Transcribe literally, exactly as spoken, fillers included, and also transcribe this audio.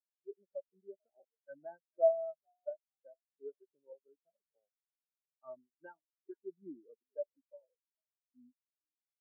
witness us and be yourself. And that's, uh, that's, that's terrific and all very powerful. Um, now, quick review of the steps we follow. We